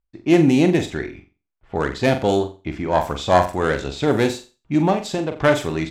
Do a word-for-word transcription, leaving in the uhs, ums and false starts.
in the industry. For example, if you offer software as a service, you might send a press release